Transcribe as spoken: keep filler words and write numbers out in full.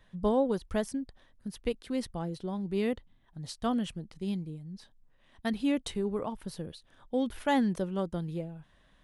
Bull was present, conspicuous by his long beard, an astonishment to the Indians, and here too were officers, old friends of Laudonnière.